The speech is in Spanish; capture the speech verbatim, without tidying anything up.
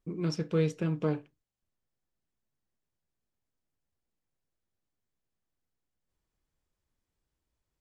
No se puede estampar.